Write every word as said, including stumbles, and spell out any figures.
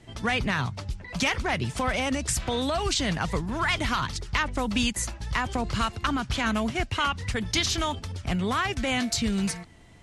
right now. Get ready for an explosion of red-hot Afro beats, Afro pop, Amapiano, hip-hop, traditional, and live band tunes